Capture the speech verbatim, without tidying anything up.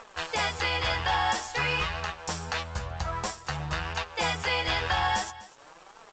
Dancing in the street.